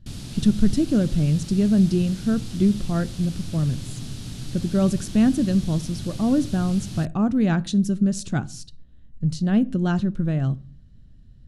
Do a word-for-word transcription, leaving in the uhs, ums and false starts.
She took particular pains to give Undine her due part in the performance, but the girl's expansive impulses were always balanced by odd reactions of mistrust, and tonight the latter prevailed.